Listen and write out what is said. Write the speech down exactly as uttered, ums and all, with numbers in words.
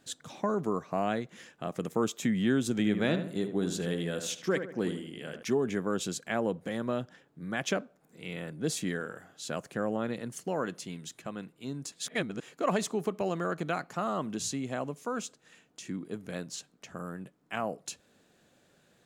Carver High. Uh, for the first two years of the event, it was a uh, strictly uh, Georgia versus Alabama matchup. And this year, South Carolina and Florida teams coming into scrim. Go to high school football america dot com to see how the first two events turned out.